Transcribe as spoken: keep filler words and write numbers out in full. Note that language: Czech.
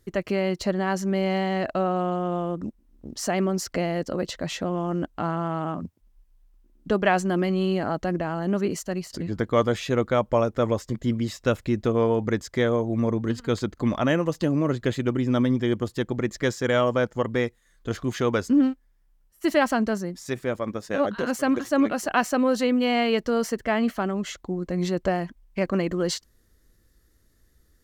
také Černá zmije, uh, Simon's Cat, Ovečka Sean a Dobrá znamení a tak dále, nový i starý střih. Takže taková ta široká paleta vlastně té výstavky toho britského humoru, britského sitcomu. A nejenom vlastně humor, říkáš i Dobrý znamení, takže prostě jako britské seriálové tvorby trošku všeobecně. Mm-hmm. Sci-fi a fantasy. Sci-fi a fantasy. No, a, sam, sam, a samozřejmě je to setkání fanoušků, takže to je jako nejdůležitější.